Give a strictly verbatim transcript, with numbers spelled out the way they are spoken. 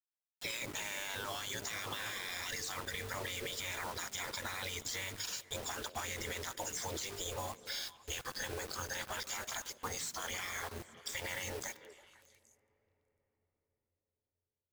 e eh, lo aiutava a risolvere i problemi che erano dati anche dalla legge, in quanto poi è diventato un fuggitivo, e potremmo includere qualche altro tipo di storia inerente.